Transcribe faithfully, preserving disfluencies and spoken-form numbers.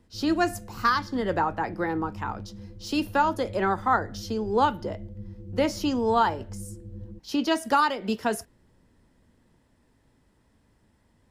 She was passionate about that grandma couch. She felt it in her heart. She loved it. This she likes. She just got it because